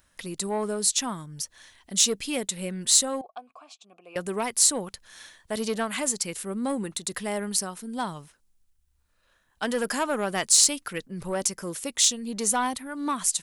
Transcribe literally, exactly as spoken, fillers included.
to all those charms, and she appeared to him so unquestionably of the right sort that he did not hesitate for a moment to declare himself in love. Under the cover of that sacred and poetical fiction he desired her a masterpiece